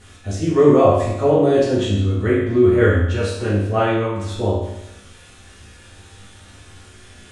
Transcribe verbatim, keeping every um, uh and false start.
As he rode off, he called my attention to a great blue heron just then flying over the swamp.